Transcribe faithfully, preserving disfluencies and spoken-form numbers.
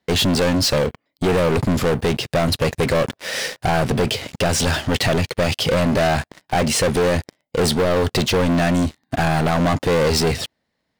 zone, so you know, looking for a big bounce back. They got uh, the big Gazla Retallick back, and uh, Adi Savea as well to join Nani. Uh, Laumape is their